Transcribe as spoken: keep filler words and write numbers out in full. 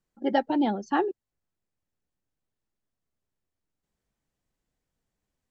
da panela, sabe?